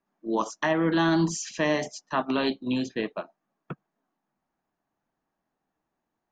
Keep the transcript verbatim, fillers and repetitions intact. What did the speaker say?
was Ireland's first tabloid newspaper.